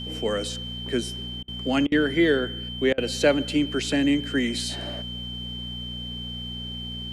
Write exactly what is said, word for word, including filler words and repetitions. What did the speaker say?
for us, because one year here, we had a seventeen percent increase